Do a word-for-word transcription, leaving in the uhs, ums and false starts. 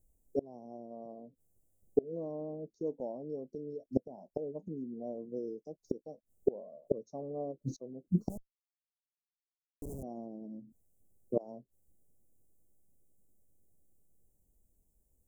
Nên là cũng, ơ, chưa có nhiều kinh nghiệm với cả các cái góc nhìn, ờ, về các khía cạnh của ở trong, ơ, cuộc sống nó cũng khác. Nên là và